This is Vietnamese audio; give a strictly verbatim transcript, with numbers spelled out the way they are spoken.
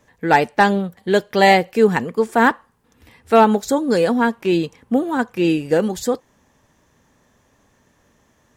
loại tăng Leclerc kiêu hãnh của Pháp. Và một số người ở Hoa Kỳ muốn Hoa Kỳ gửi một số